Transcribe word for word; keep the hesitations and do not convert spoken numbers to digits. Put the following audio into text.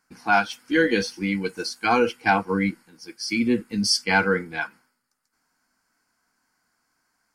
He clashed furiously with the Scottish cavalry and succeeded in scattering them.